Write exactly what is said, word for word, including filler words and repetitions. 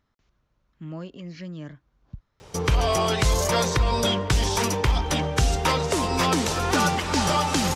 Мой инженер.